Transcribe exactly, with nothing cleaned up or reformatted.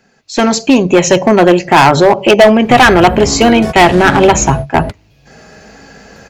sono spinti a seconda del caso ed aumenteranno la pressione interna alla sacca.